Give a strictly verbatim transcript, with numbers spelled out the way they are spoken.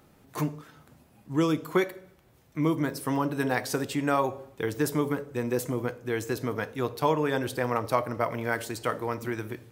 Really quick movements from one to the next so that you know there's this movement, then this movement, there's this movement. You'll totally understand what I'm talking about when you actually start going through the